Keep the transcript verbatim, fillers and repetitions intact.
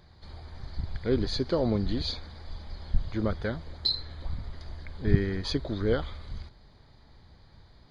Là il est sept heures moins dix du matin et c'est couvert.